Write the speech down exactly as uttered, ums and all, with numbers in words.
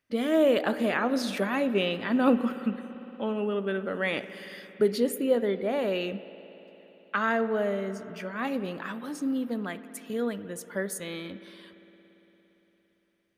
Day okay, I was driving. I know I'm going on a little bit of a rant, but just the other day, I was driving. I wasn't even, like, tailing this person